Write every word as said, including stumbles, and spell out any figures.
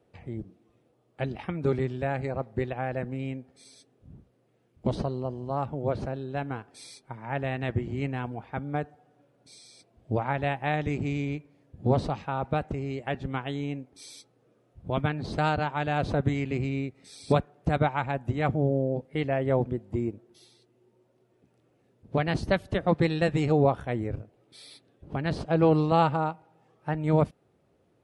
الحمد لله رب العالمين، وصلى الله وسلم على نبينا محمد وعلى آله وصحابته أجمعين، ومن سار على سبيله واتبع هديه إلى يوم الدين. ونستفتح بالذي هو خير، ونسأل الله أن يوفق